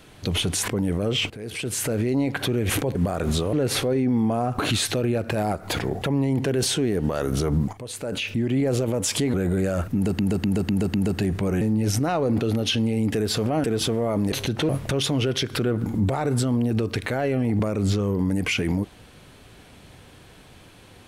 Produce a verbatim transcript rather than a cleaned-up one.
To przed, ponieważ to jest przedstawienie, które w bardzo, ale swoim ma historia teatru. To mnie interesuje bardzo. Postać Jurija Zawadzkiego, którego ja do, do, do, do, do tej pory nie znałem, to znaczy nie interesowałem. Interesowała mnie tytuł. To są rzeczy, które bardzo mnie dotykają i bardzo mnie przejmują.